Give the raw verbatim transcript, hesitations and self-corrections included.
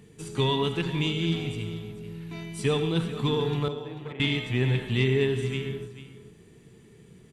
сколотых мидий, темных комнат, бритвенных лезвий.